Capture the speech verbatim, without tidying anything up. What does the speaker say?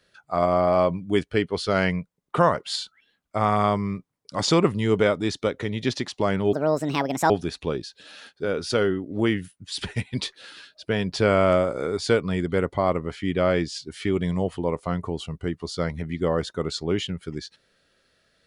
um, with people saying, "Cripes, um, I sort of knew about this, but can you just explain all the rules and how we're going to solve this, please?" Uh, so we've spent spent uh, certainly the better part of a few days fielding an awful lot of phone calls from people saying, "Have you guys got a solution for this?"